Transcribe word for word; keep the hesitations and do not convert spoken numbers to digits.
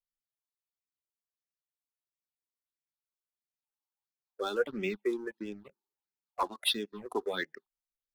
ඔයාලට මේ පේන්න තියෙන්නේ අවක්ෂේපයක කොපා හිටු.